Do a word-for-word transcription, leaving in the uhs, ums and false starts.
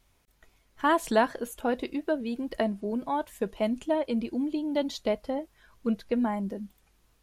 Haslach ist heute überwiegend ein Wohnort für Pendler in die umliegenden Städte und Gemeinden.